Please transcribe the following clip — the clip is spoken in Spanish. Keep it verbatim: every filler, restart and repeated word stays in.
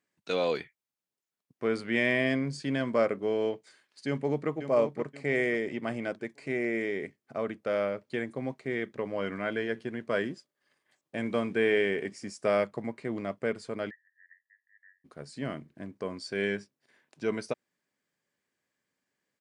Te va hoy. Pues bien, sin embargo, estoy un poco preocupado porque imagínate que ahorita quieren como que promover una ley aquí en mi país en donde exista como que una personalización. Entonces, yo me estaba